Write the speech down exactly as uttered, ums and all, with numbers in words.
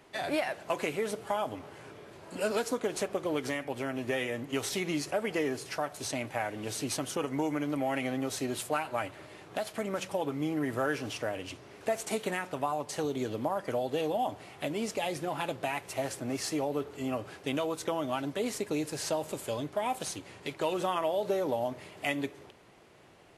Yeah. Okay, here's the problem. Let's look at a typical example during the day, and you'll see these, every day this chart's the same pattern. You'll see some sort of movement in the morning, and then you'll see this flat line. That's pretty much called a mean reversion strategy. That's taking out the volatility of the market all day long. And these guys know how to back test, and they see all the, you know, they know what's going on. And basically, it's a self-fulfilling prophecy. It goes on all day long, and the